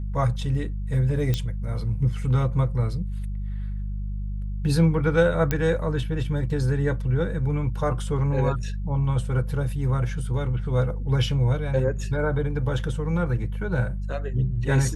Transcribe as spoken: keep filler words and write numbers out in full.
bahçeli evlere geçmek lazım. Nüfusu dağıtmak lazım. Bizim burada da habire alışveriş merkezleri yapılıyor. E bunun park sorunu var. Evet. Ondan sonra trafiği var, şusu var, busu var, ulaşımı var. Yani Evet. beraberinde başka sorunlar da getiriyor da Tabii. yani